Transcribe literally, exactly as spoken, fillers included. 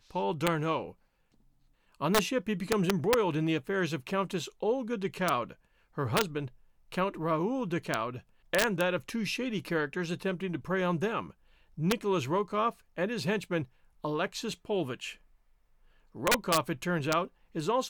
Paul Darnot. On the ship he becomes embroiled in the affairs of Countess Olga de Coude, her husband, Count Raoul de Coude, and that of two shady characters attempting to prey on them, Nicholas Rokoff and his henchman, Alexis Polvich. Rokoff, it turns out, is also